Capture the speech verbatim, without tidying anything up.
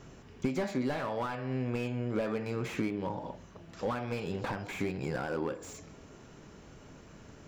They just rely on one main revenue stream or one main income stream, in other words.